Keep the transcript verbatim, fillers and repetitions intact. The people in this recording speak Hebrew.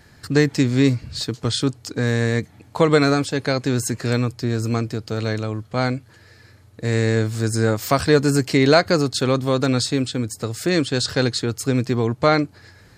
די טבעי, שפשוט אה, כל בן אדם שהכרתי וסקרן אותי, הזמנתי אותו אליי לאולפן, אה, וזה הפך להיות איזו קהילה כזאת של עוד ועוד אנשים שמצטרפים, שיש חלק שיוצרים איתי באולפן,